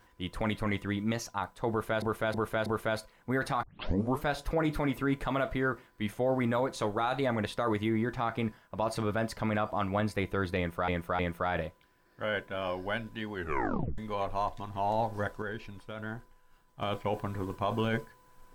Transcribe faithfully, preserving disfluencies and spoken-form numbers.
the twenty twenty-three Miss Oktoberfest. Oktoberfest, Oktoberfest, Oktoberfest. We are talking Oktoberfest twenty twenty-three coming up here before we know it. So, Rodney, I'm going to start with you. You're talking about some events coming up on Wednesday, Thursday, and Friday, and Friday, and Friday. Right. Uh, Wednesday, we go at Hoffman Hall Recreation Center. Uh, it's open to the public.